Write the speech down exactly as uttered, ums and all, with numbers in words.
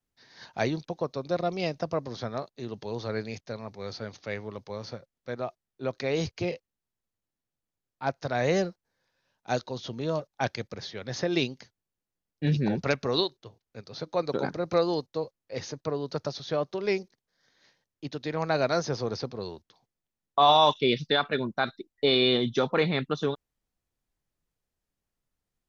Hay un pocotón de herramientas para promocionar y lo puedo usar en Instagram, lo puedo usar en Facebook, lo puedo hacer, pero lo que hay es que atraer al consumidor a que presione ese link y uh-huh. compre el producto. Entonces, cuando claro. compre el producto, ese producto está asociado a tu link y tú tienes una ganancia sobre ese producto. Oh, ok, eso te iba a preguntar. Eh, yo, por ejemplo, soy un